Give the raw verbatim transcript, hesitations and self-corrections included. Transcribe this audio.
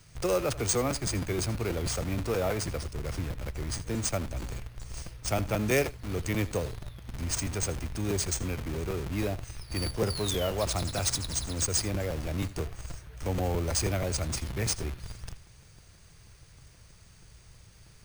Todas las personas que se interesan por el avistamiento de aves y la fotografía, para que visiten Santander. Santander lo tiene todo, distintas altitudes, es un hervidero de vida, tiene cuerpos de agua fantásticos, como esa ciénaga del Llanito, como la ciénaga de San Silvestre.